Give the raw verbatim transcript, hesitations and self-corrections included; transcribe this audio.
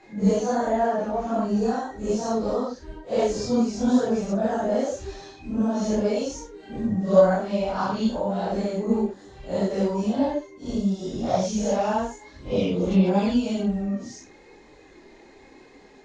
de esa manera tengo familia y es autor, es un servicio per a res, no me serveix donar-me a mi o a l'altre grup el teu diner i així seràs milionari en